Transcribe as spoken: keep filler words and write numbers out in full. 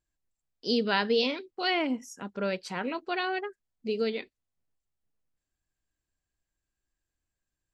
y va bien, pues aprovecharlo por ahora, digo yo.